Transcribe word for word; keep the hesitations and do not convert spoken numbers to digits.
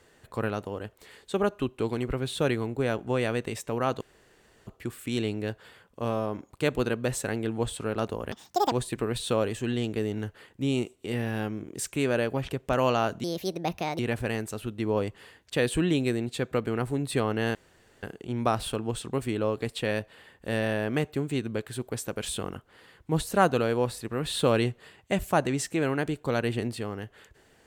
correlatore, soprattutto con i professori con cui voi avete instaurato più feeling, uh, che potrebbe essere anche il vostro relatore. Chiedete ai vostri professori su LinkedIn di ehm, scrivere qualche parola di, di feedback, di referenza su di voi. Cioè su LinkedIn c'è proprio una funzione eh, in basso al vostro profilo che c'è eh, metti un feedback su questa persona, mostratelo ai vostri professori e fatevi scrivere una piccola recensione.